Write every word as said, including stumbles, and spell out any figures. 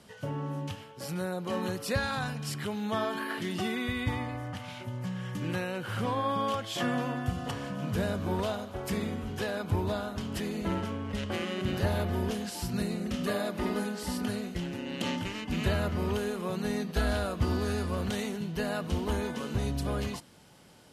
З неба летять комахи, їх не хочу. Де була ти, де була ти, де були сни, де були сни, де були вони, де були вони, де були вони твої